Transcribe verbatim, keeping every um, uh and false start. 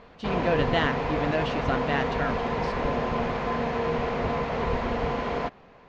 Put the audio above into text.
She can go to that, even though she's on bad terms with the school.